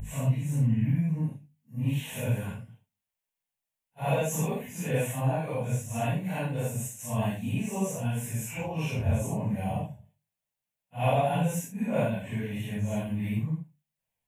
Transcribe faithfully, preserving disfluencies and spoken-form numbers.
von diesen Lügen nicht verwirren. Aber zurück zu der Frage, ob es sein kann, dass es zwar Jesus als historische Person gab, aber alles Übernatürliche in seinem Leben